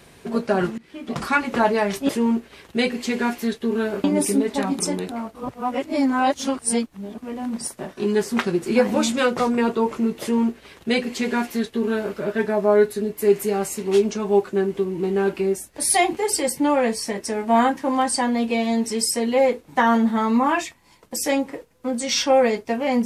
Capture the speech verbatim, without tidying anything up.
Կոտար քանի տարի այստուն մեկը չեկավ ձեր տուրը ինքի մեջ ապրում եք իննսուն թվից եւ ոչ մի անգամ մի հատ օգնություն մեկը չեկավ ձեր տուրը ղեկավարությունից ծեծի ասի որ ինչով օգնեմ դու մենակ ես ասենքս ես նոր էսեց որ Վահան Թոմասյանը ինձ իսել է տան համար ասենք ինձ շոր է տվել